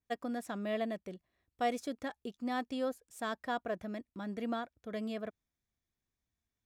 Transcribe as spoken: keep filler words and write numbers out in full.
നടക്കുന്ന സമ്മേളനത്തിൽ പരിശുദ്ധ ഇഗ്നാത്തിയോസ് സാഖാ പ്രഥമൻ മന്ത്രിമാർ തുടങ്ങിയവർ